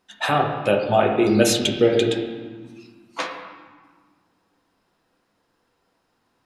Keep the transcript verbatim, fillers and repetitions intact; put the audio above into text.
How that might be misinterpreted.